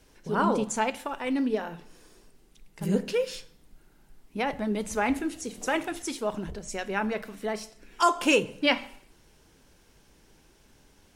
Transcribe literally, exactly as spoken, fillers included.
So wow. um die Zeit vor einem Jahr. Kann Wirklich? Ja, mit zweiundfünfzig, zweiundfünfzig Wochen hat das ja. Wir haben ja vielleicht... Okay. Ja.